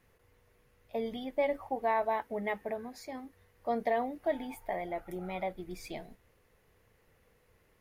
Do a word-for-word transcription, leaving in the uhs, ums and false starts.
El líder jugaba una promoción contra un colista de la Primera División.